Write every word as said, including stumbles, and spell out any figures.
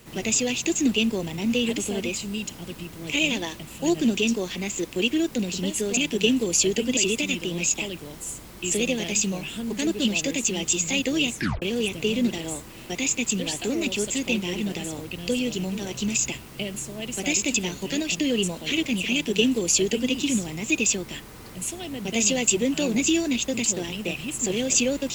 私は一つの言語を学んでいるところです。彼らは多くの言語を話すポリグロットの秘密を早く言語を習得で知りたがっていました。それで私も、他の国の人たちは実際どうやってこれをやっているのだろう、私たちにはどんな共通点があるのだろう、という疑問が湧きました。私たちが他の人よりもはるかに早く言語を習得できるのはなぜでしょうか。私は自分と同じような人たちと会って、それを知ろうと